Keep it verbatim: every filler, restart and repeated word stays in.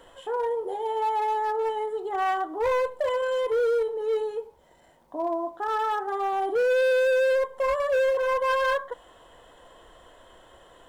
Шунделес ягутерими, кукавери.